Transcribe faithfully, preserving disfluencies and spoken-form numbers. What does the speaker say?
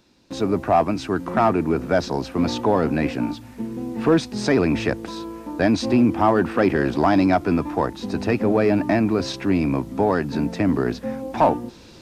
of the province were crowded with vessels from a score of nations. First sailing ships, then steam-powered freighters lining up in the ports to take away an endless stream of boards and timbers, pulp,